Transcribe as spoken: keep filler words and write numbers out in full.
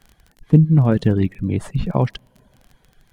finden heute regelmäßig Ausstellungen